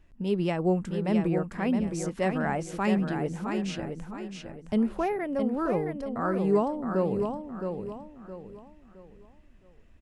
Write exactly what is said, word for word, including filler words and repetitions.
Maybe I won't remember your kindness if ever I find you in hardship. And where in the world are you all going?